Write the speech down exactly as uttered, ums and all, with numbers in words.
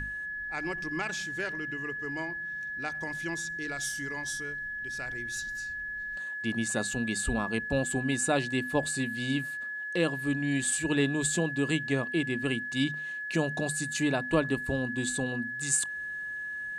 à notre marche vers le développement, la confiance et l'assurance de sa réussite. Denis Sassou Nguesso, en réponse au message des forces vives, est revenu sur les notions de rigueur et de vérité qui ont constitué la toile de fond de son discours.